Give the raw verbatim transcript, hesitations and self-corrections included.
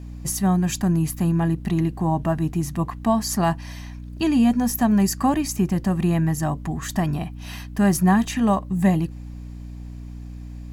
sve ono što niste imali priliku obaviti zbog posla ili jednostavno iskoristite to vrijeme za opuštanje. To je značilo veliko